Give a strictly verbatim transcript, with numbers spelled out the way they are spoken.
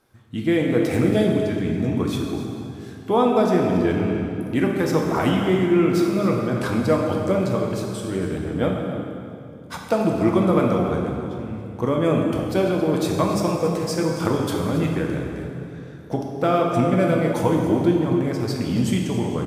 이게 그러니까 되느냐의 문제도 있는 것이고, 또 한 가지의 문제는 이렇게 해서 마이웨이를 선언을 하면 당장 어떤 작업에 착수를 해야 되냐면 합당도 물 건너간다고 봐야 되는 거죠. 그러면 독자적으로 지방선거 태세로 바로 전환이 돼야 되는데, 국다 국민의당의 거의 모든 역량이 사실 인수위 쪽으로 가요.